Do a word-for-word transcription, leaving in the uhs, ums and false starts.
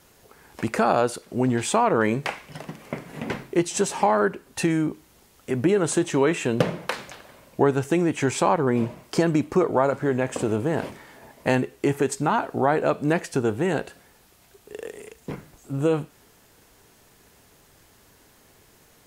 Because when you're soldering, it's just hard to be in a situation where the thing that you're soldering can be put right up here next to the vent. And if it's not right up next to the vent, the